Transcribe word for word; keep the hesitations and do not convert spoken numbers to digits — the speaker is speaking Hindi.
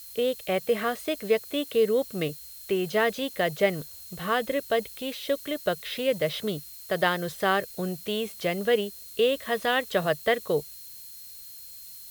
एक ऐतिहासिक व्यक्ति के रूप में, तेजाजी का जन्म, भाद्रपद की शुक्ल पक्षीय दशमी, तदानुसार उनतीस जनवरी एक हजार चौहत्तर को